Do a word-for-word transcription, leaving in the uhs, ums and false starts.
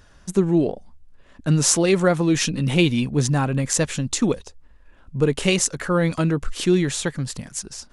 the rule, and the slave revolution in Haiti was not an exception to it, but a case occurring under peculiar circumstances.